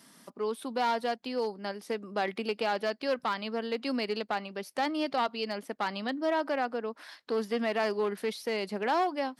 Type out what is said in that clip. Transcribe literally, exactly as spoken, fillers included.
आप रोज सुबह आ जाती हो, नल से बाल्टी लेके आ जाती हो और पानी भर लेती हो, मेरे लिए पानी बचता नहीं है, तो आप ये नल से पानी मत भरा करा करो। तो उस दिन मेरा गोल्ड फिश से झगड़ा हो गया।